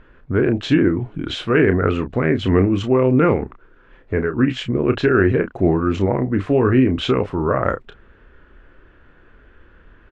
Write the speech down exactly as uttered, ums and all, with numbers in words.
Then, too, his fame as a plainsman was well known, and it reached military headquarters long before he himself arrived.